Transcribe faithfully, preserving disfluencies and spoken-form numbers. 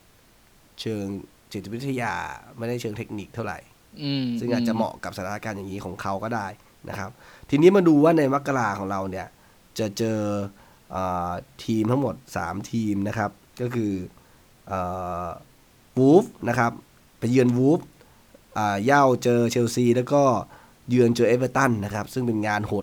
เชิงจิตวิทยาไม่ได้เชิงเทคนิคเท่าไหร่ซึ่งอาจจะเหมาะกับสถานการณ์อย่างนี้ของเขาก็ได้นะครับทีนี้มาดูว่าในมกราของเราเนี่ยจะเจอทีมทั้งหมดสามทีมนะครับก็คือวูฟนะครับไปเยือนวูฟเย่าเจอเชลซีแล้วก็เยือนเจอเอเวอร์ตันนะครับซึ่งเป็นงานโหด